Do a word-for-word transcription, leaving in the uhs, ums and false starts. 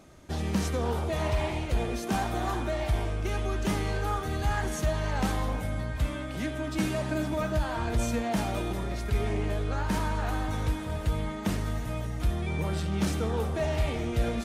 Estou bem, eu estou tão bem, que podia iluminar o céu, que podia transbordar o céu com estrelas. Hoje estou bem, eu